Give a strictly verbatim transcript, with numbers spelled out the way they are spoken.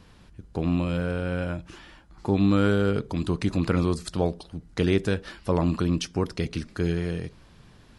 Como, uh, como, uh, como estou aqui como treinador de Futebol Clube Calheta, falar um bocadinho de desporto, que é aquilo que,